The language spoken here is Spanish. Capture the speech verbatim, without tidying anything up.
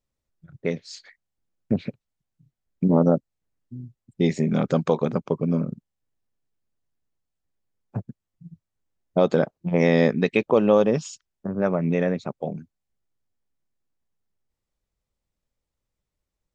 Ok. No, no. Sí, sí, no, tampoco, tampoco, no. Otra. Eh, ¿de qué colores es la bandera de Japón?